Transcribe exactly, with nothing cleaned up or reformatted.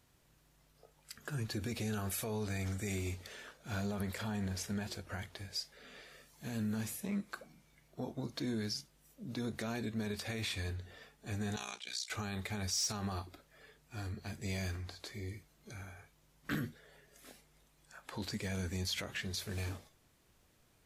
going to begin unfolding the uh, loving kindness, the metta practice. And I think what we'll do is do a guided meditation, and then I'll just try and kind of sum up um, at the end to uh, pull together the instructions for now.